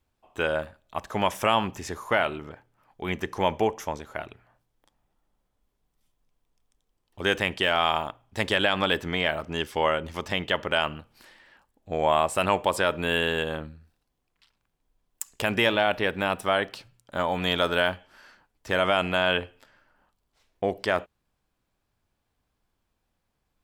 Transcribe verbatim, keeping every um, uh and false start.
att, eh, att komma fram till sig själv och inte komma bort från sig själv. Och det tänker jag, tänker jag lämna lite mer, att ni får, ni får tänka på den. Och sen hoppas jag att ni kan dela er till ett nätverk, eh, om ni gillade det, till era vänner, och att